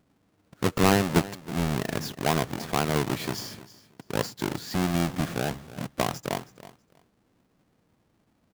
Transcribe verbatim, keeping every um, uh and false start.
The client looked at me as one of his final wishes was to see me before he passed on.